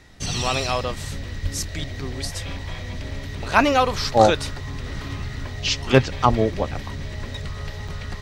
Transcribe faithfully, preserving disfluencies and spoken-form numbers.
I'm running out of speed boost. I'm running out of Sprit. Oh. Sprit, Ammo, whatever.